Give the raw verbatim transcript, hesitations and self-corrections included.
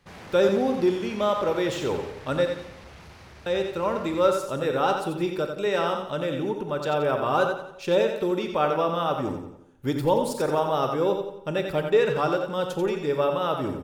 તૈમૂર દિલ્હીમાં પ્રવેશ્યો અને ત્રણ દિવસ અને રાત સુધી કત્લેઆમ અને લૂંટ મચાવ્યા બાદ શહેર તોડી પાડવામાં આવ્યું, વિધ્વંસ કરવામાં આવ્યો અને ખંડેર હાલતમાં છોડી દેવામાં આવ્યું.